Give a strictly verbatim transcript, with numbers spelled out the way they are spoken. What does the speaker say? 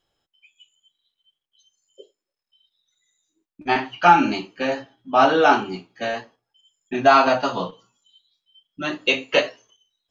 මැක්කන් එක්ක බල්ලන් එක්ක නිදාගතහොත් එක